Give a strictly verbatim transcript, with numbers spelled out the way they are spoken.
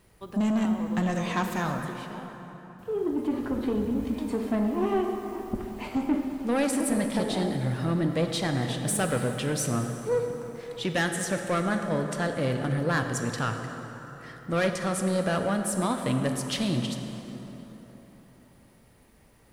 Nana, another half hour. The typical baby, think it's so funny. Lori sits in the kitchen in her home in Beit Shemesh, a suburb of Jerusalem. She bounces her four-month-old Tal El on her lap as we talk. Lori tells me about one small thing that's changed